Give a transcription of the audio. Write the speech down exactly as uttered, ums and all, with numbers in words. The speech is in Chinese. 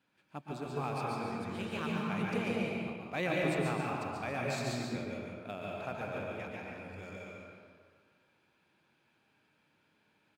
他不是化身的黑羊白羊，白羊不是他化身，白羊是一个呃他的羊的一个